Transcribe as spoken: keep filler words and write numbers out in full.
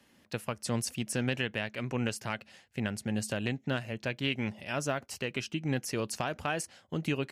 Der Fraktionsvize Mittelberg im Bundestag. Finanzminister Lindner hält dagegen. Er sagt, der gestiegene C O zwei Preis und die Rück